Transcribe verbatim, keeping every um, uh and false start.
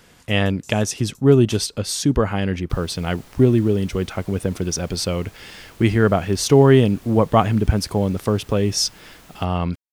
And guys, he's really just a super high energy person. I really, really enjoyed talking with him for this episode. We hear about his story and what brought him to Pensacola in the first place. Um,